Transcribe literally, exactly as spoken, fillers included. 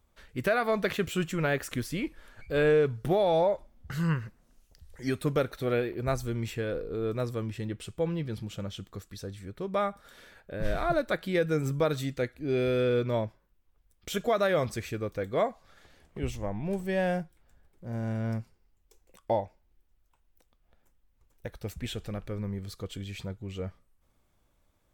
I teraz wątek się przerzucił na X Q C, bo youtuber, który nazwy mi się, nazwa mi się nie przypomni, więc muszę na szybko wpisać w YouTube'a, ale taki jeden z bardziej tak, no, przykładających się do tego, już wam mówię, o, jak to wpiszę, to na pewno mi wyskoczy gdzieś na górze.